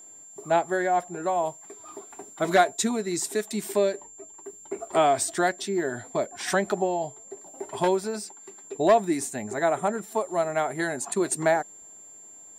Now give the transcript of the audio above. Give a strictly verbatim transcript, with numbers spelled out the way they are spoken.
Not very often at all. I've got two of these fifty foot uh, stretchy or what, shrinkable hoses. Love these things. I got a hundred foot running out here and it's to its max.